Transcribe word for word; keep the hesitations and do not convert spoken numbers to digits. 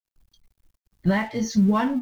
That is one